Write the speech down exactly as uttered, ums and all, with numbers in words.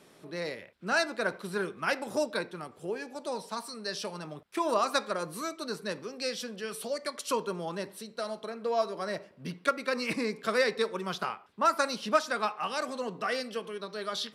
で、内部から崩れる内部崩壊っていうのはこういうことを指すんでしょうね。もう今日は朝からずっとですね、文藝春秋総局長というもうね、ツイッターのトレンドワードがね、ビッカビカに輝いておりました。まさに火柱が上がるほどの大炎上という例えがしっ